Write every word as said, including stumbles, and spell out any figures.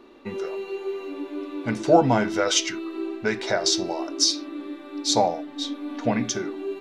them. And for my vesture they cast lots. Psalms twenty-two,